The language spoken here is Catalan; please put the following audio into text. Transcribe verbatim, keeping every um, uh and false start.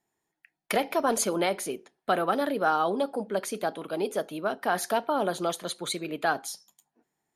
Crec que van ser un èxit, però van arribar a una complexitat organitzativa que escapa a les nostres possibilitats.